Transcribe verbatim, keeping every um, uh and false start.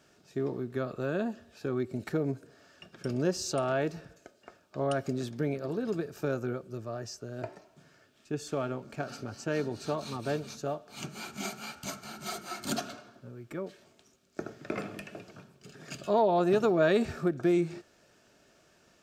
See what we've got there? So we can come from this side, or I can just bring it a little bit further up the vise there, just so I don't catch my tabletop, my bench top. There we go. Or the other way would be